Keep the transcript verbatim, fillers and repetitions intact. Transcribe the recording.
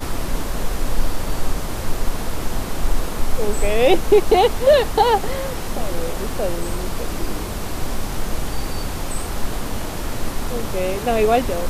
Ok. Está bien, está bien. Ok, no, igual yo.